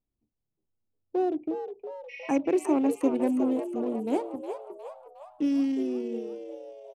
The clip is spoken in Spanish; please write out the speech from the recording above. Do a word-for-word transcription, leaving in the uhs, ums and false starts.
Porque hay personas que viven muy muy lejos y